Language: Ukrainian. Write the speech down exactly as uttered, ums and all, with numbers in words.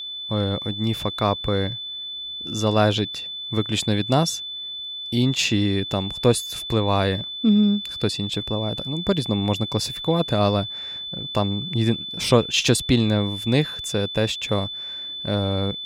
одні факапи залежать виключно від нас, інші, там, хтось впливає, mm-hmm. хтось інший впливає. Так, ну, по-різному можна класифікувати, але там, що, що спільне в них, це те, що е,